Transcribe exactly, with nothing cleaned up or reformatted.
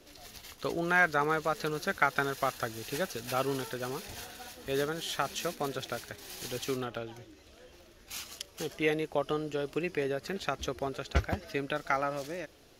তো উন্নায়ের জামায় পাচ্ছেন হচ্ছে কাতানের পাট থাকবে, ঠিক আছে, দারুণ একটা জামা পেয়ে যাবেন সাতশো পঞ্চাশ টাকায়। এটা হচ্ছে উন্নাটা আসবে। পিয়ানি কটন জয়পুরি পেয়ে যাচ্ছেন সাতশো পঞ্চাশ টাকায়। সেমটার কালার হবে